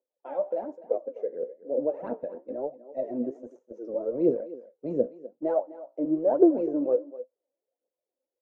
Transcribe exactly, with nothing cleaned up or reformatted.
I often ask about the trigger. Well, what happened, you know? And, and this is this is one of the reasons. Reason. Now, another reason was